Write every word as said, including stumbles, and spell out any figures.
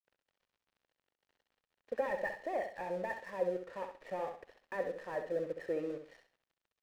So guys, that's it. Um, that's how you cut, chop, add a title in between